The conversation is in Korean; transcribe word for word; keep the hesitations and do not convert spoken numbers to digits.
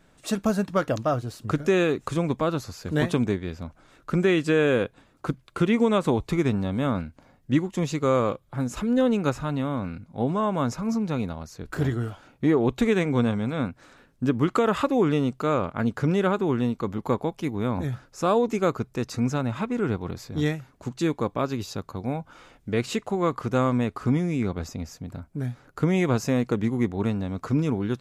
칠 퍼센트밖에 안 빠졌습니다. 그때 그 정도 빠졌었어요. 네. 고점 대비해서. 근데 이제 그, 그리고 나서 어떻게 됐냐면 미국 증시가 한 삼 년인가 사 년 어마어마한 상승장이 나왔어요. 또. 그리고요. 이게 어떻게 된 거냐면은 이제 물가를 하도 올리니까 아니 금리를 하도 올리니까 물가가 꺾이고요. 네. 사우디가 그때 증산에 합의를 해버렸어요. 예. 국제유가가 빠지기 시작하고 멕시코가 그 다음에 금융위기가 발생했습니다. 네. 금융위기 발생하니까 미국이 뭘 했냐면 금리를 올렸,